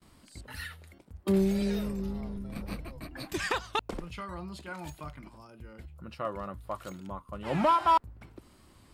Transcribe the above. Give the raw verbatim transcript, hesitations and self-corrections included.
I'm gonna try run this game on fucking high, joke. I'm gonna try run a fucking muck on your mama!